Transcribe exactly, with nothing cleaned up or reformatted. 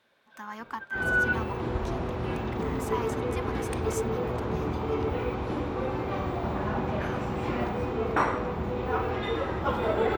方はよかったらそちらも聞いてみてください。そっちもですね、リスニングトレーニングに